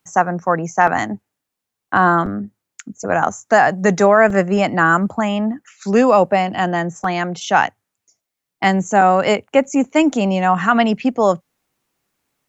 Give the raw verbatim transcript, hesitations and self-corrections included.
seven forty-seven. Um, let's see what else. The, the door of a Vietnam plane flew open and then slammed shut. And so it gets you thinking, you know, how many people have